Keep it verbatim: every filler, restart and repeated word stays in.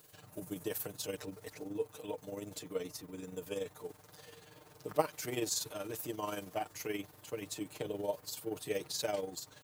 will be different, so it'll it'll look a lot more integrated within the vehicle. The battery is a lithium ion battery, twenty-two kilowatts, forty-eight cells,